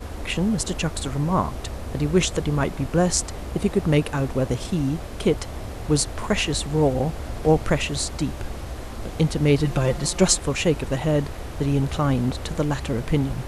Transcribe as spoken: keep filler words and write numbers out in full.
Mister Chuckster remarked that he wished that he might be blessed if he could make out whether he, Kit, was precious raw or precious deep, but intimated by a distrustful shake of the head that he inclined to the latter opinion.